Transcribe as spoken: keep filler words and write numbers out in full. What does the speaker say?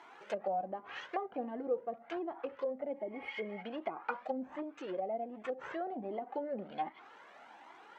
corda, ma anche una loro fattiva e concreta disponibilità a consentire la realizzazione della combine.